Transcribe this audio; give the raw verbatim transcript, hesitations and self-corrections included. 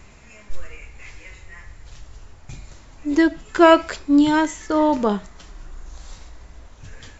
да как не особо